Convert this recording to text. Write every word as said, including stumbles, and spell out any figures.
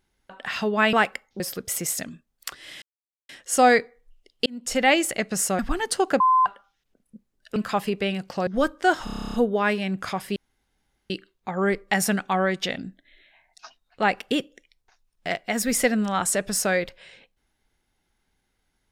Hawaii like closed-loop system. So in today's episode, I want to talk about coffee being a closed, what the Hawaiian coffee or, as an origin. Like it, as we said in the last episode,